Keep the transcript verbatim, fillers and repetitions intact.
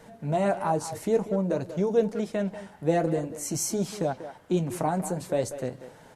Mehr als vierhundert Jugendlichen werden sie sicher in Franzensfeste